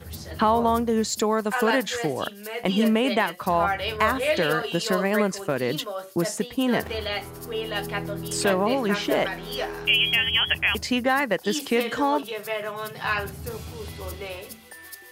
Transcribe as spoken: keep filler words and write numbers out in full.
How long to store the footage for? And he made that call after the surveillance footage was subpoenaed. So holy shit. T guy that this kid called